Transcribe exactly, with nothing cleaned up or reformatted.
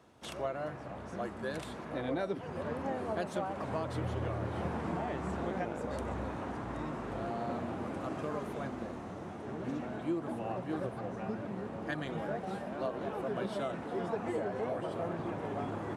Sweater like this, and another, and some a box of cigars. Nice. What kind of cigars? Um, Arturo Fuente. Beautiful, beautiful. Hemingway, lovely, from my son.